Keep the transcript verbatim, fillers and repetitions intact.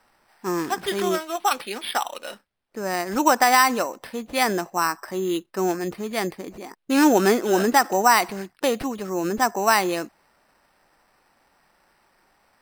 嗯，他制作人歌放挺少的。对，如果大家有推荐的话，可以跟我们推荐推荐，因为我们我们在国外就是备注，就是我们在国外也